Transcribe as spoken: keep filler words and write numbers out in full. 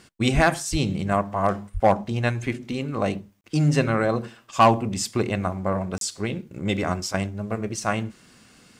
We have seen in our part fourteen and fifteen, like in general, how to display a number on the screen, maybe unsigned number, maybe signed